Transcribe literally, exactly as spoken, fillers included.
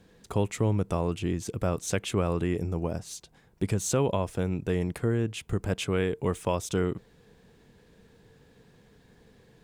cultural mythologies about sexuality in the West, because so often they encourage, perpetuate, or foster